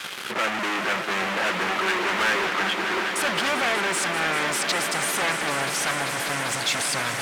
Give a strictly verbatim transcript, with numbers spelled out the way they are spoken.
Sundays have been, have been great. We're very appreciative. So give our listeners just a sample of some of the things that you saw.